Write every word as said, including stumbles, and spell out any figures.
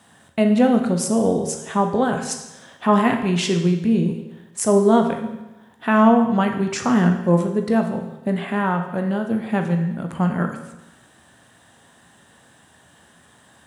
Angelical souls, how blessed, how happy should we be, so loving. How might we triumph over the devil and have another heaven upon earth?